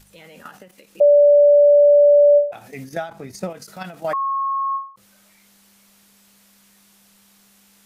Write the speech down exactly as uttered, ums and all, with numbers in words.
standing autistic. Yeah, exactly. So it's kind of like